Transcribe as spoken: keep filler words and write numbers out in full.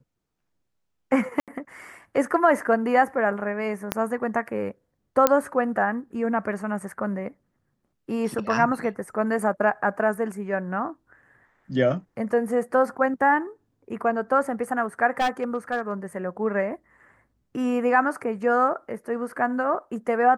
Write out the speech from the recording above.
Es como escondidas, pero al revés. O sea, haz de cuenta que todos cuentan y una persona se esconde. Y supongamos que Gigante. te escondes atra- atrás del sillón, ¿no? ¿Ya? Entonces todos cuentan y cuando todos empiezan a buscar, cada quien busca donde se le ocurre. Y digamos que yo estoy buscando y te veo